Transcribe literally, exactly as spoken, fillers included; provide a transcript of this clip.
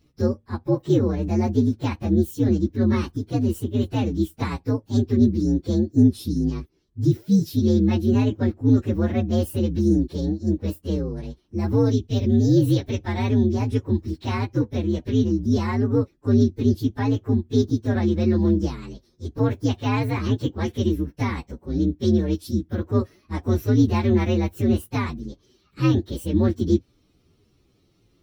a poche ore dalla delicata missione diplomatica del segretario di Stato Antony Blinken in Cina. Difficile immaginare qualcuno che vorrebbe essere Blinken in queste ore. Lavori per mesi a preparare un viaggio complicato per riaprire il dialogo con il principale competitor a livello mondiale e porti a casa anche qualche risultato con l'impegno reciproco a consolidare una relazione stabile, anche se molti dei